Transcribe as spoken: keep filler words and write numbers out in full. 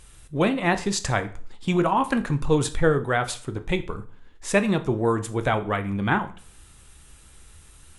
When at his type, he would often compose paragraphs for the paper, setting up the words without writing them out.